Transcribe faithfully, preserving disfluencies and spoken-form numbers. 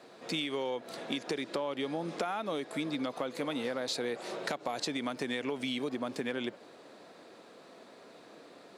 il territorio montano e quindi in una qualche maniera essere capace di mantenerlo vivo, di mantenere le